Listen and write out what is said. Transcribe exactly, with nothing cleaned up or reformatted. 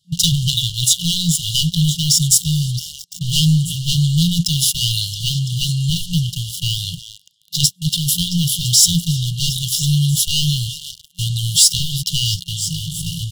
Just like your father for the second, you have a flame fire, and your style to it is